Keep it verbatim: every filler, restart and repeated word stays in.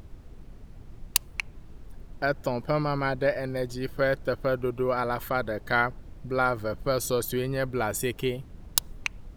Etɔ̃ ƒe mama ɖe ene dzi ƒe teƒeɖoɖo alafa ɖeka blaeve ƒe sɔsɔe nye blaasiekɛ.